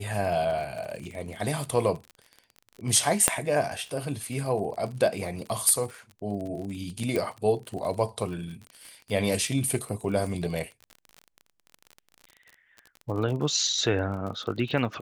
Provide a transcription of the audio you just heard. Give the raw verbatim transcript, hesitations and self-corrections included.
عليها يعني عليها طلب. مش عايز حاجة أشتغل فيها وأبدأ يعني أخسر ويجيلي إحباط وأبطل ال- يعني أشيل الفكرة كلها من دماغي. والله بص يا صديقي، انا